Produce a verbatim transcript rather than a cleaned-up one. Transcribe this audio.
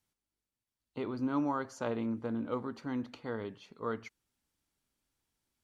It was no more exciting than an overturned carriage or a train.